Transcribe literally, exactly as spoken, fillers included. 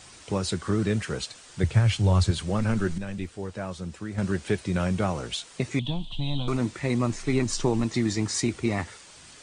Plus accrued interest, the cash loss is one hundred ninety-four thousand three hundred fifty-nine dollars. If you don't clear loan and pay monthly installment using C P F,